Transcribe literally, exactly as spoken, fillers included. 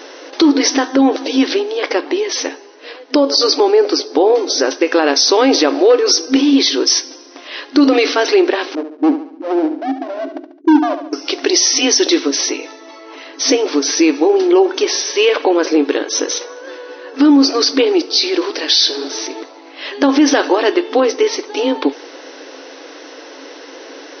Tudo está tão vivo em minha cabeça. Todos os momentos bons, as declarações de amor e os beijos. Tudo me faz lembrar que preciso de você. Sem você vou enlouquecer com as lembranças. Vamos nos permitir outra chance. Talvez agora, depois desse tempo,